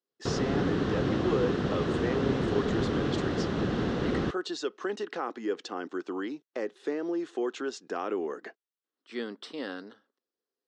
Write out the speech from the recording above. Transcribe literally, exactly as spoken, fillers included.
Sam and Debbie Wood of Family Fortress Ministries. You can purchase a printed copy of Time for Three at family fortress dot org. June tenth,